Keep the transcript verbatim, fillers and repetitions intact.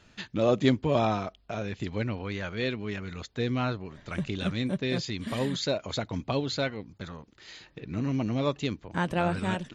No ha dado tiempo a, a decir, bueno, voy a ver, voy a ver los temas voy, tranquilamente, sin pausa, o sea, con pausa, con, pero no, no, no me ha dado tiempo. A trabajar.